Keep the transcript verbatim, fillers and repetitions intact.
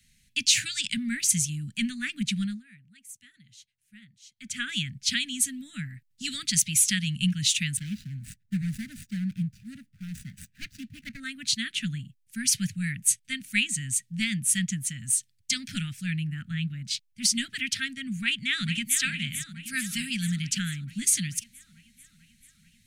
It truly immerses you in the language you want to learn, like Spanish, French, Italian, Chinese, and more. You won't just be studying English translations. The Rosetta Stone intuitive process helps you pick up a language naturally, first with words, then phrases, then sentences. Don't put off learning that language. There's no better time than right now to get started. For a very limited time, listeners